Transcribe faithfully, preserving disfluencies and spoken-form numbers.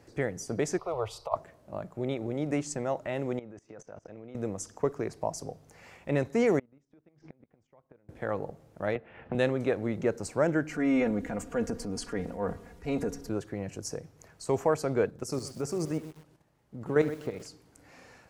experience. So basically, we're stuck. Like we need we need the H T M L and we need the C S S, and we need them as quickly as possible. And in theory, these two things can be constructed in parallel, right? And then we get we get this render tree, and we kind of print it to the screen, or paint it to the screen, I should say. So far, so good. This is this is the great case.